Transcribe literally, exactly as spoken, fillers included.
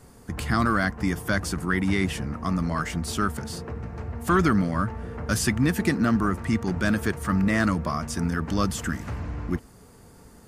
to counteract the effects of radiation on the Martian surface. Furthermore, a significant number of people benefit from nanobots in their bloodstream,